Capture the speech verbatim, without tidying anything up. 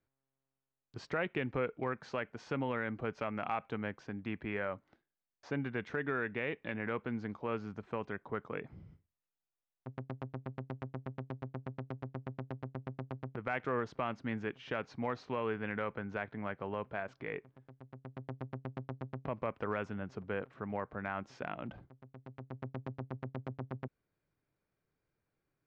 The strike input works like the similar inputs on the Optomix and D P O. Send it a trigger or gate and it opens and closes the filter quickly. The Vactrol response means it shuts more slowly than it opens, acting like a low-pass gate. Pump up the resonance a bit for more pronounced sound.